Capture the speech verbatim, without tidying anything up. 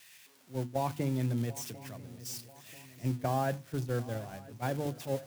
were walking in the midst of troubles, and God preserved their lives. The Bible told,